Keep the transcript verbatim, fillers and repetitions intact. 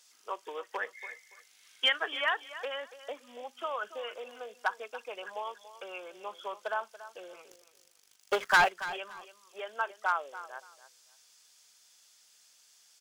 no tuve pues. Y en realidad es, es mucho ese el mensaje que queremos eh, nosotras eh, dejar bien, bien marcado, ¿verdad?